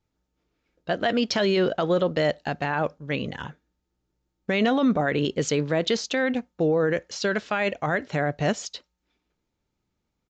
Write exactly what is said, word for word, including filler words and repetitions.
But let me tell you a little bit about Raina. Raina Lombardi is a registered board certified art therapist.